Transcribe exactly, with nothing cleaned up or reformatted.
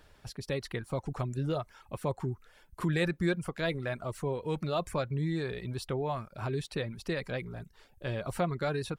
statsgæld for at kunne komme videre, og for at kunne, kunne lette byrden for Grækenland, og få åbnet op for, at nye investorer har lyst til at investere i Grækenland. Og før man gør det, så